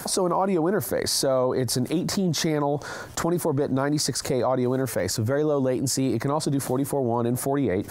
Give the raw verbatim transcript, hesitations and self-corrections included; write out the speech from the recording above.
Also an audio interface. So it's an eighteen channel, twenty-four bit, ninety-six K audio interface. So very low latency. It can also do forty-four one and forty-eight.